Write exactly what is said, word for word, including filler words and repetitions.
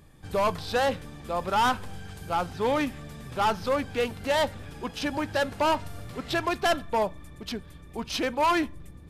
Dobrze, dobra. Gazuj, gazuj, pięknie. Utrzymuj tempo, utrzymuj tempo. Uczy, utrzymuj.